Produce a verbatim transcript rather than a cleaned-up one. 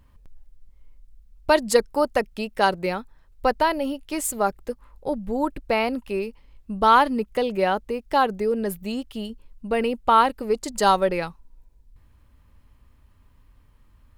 ਪਰ ਜੱਕੋ-ਤੱਕੀ ਕਰਦਿਆਂ ਪਤਾ ਨਹੀਂ ਕਿਸ ਵਕਤ ਉਹ ਬੂਟ ਪਹਿਨ ਕੇ ਬਾਹਰ ਨਿਕਲ ਗਿਆ ਤੇ ਘਰ ਦਿਓ ਨਜ਼ਦੀਕ ਈ ਬਣੇ ਪਾਰਕ ਵਿਚ ਜਾ ਵੜਿਆ.